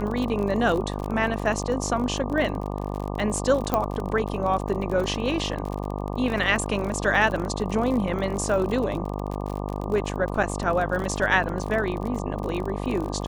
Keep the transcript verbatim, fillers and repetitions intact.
reading the note, manifested some chagrin, and still talked of breaking off the negotiation, even asking Mister Adams to join him in so doing, which request, however, Mister Adams very reasonably refused.